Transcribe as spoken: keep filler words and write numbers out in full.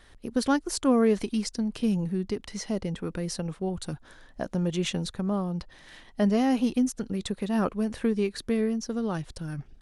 It was like the story of the Eastern king who dipped his head into a basin of water at the magician's command, and ere he instantly took it out went through the experience of a lifetime.